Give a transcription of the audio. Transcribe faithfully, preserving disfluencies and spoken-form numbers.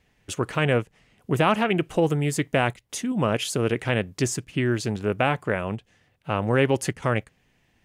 We're kind of, without having to pull the music back too much so that it kind of disappears into the background, um, we're able to kind of